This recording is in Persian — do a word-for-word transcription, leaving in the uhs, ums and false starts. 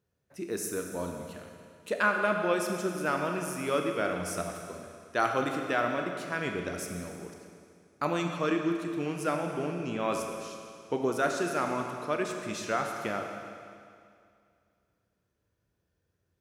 استقبال میکرد که اغلب باعث میشد زمان زیادی برای اون صرف کنه، در حالی که درآمد کمی به دست می آورد. اما این کاری بود که تو اون زمان به اون نیاز داشت. با گذشت زمان تو کارش پیشرفت کرد